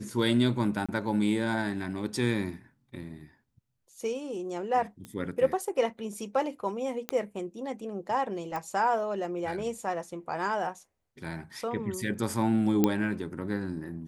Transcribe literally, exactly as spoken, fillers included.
sueño con tanta comida en la noche eh, Sí, ni es hablar. muy Pero fuerte. pasa que las principales comidas, viste, de Argentina tienen carne, el asado, la Claro, milanesa, las empanadas. claro. Que por Son, cierto son muy buenas. Yo creo que el, el